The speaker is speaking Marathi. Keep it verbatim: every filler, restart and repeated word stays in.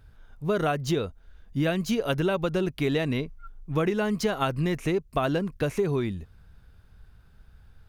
व राज्य यांची अदलाबदल केल्याने वडिलांच्या आज्ञेचे पालन कसे होईल.